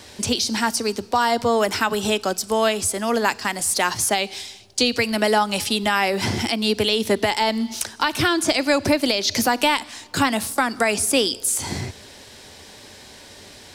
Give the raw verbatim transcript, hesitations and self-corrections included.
and teach them how to read the Bible and how we hear God's voice and all of that kind of stuff. So do bring them along if you know a new believer. But um, I count it a real privilege because I get kind of front row seats